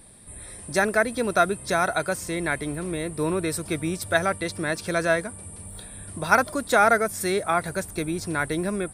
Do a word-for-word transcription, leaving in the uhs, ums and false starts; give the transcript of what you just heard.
जानकारी के मुताबिक चार अगस्त से नॉटिंघम में दोनों देशों के बीच पहला टेस्ट मैच खेला जाएगा। भारत को चार अगस्त से आठ अगस्त के बीच नॉटिंघम में